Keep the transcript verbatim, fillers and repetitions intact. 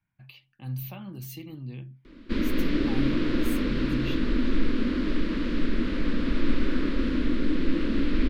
and found the cylinder still lying in the same position.